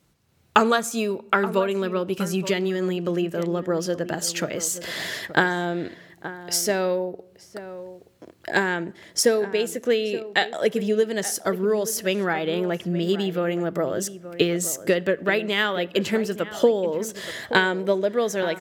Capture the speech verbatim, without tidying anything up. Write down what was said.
Unless you are Unless voting Liberal because you genuinely believe that the Liberals are the best choice. Um, um, so, so, um, so basically, um, so basically uh, like if you live in a, a rural swing riding, like maybe voting Liberal is is good. But right now, like in terms of the polls, um, the Liberals are like